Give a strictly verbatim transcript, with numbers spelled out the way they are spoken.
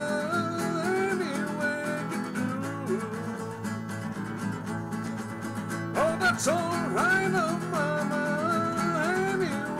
Oh, that's all right, oh, Mama.